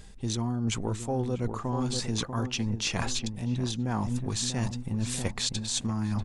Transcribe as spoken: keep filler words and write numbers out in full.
His arms were folded across his arching chest, and his mouth was set in a fixed smile.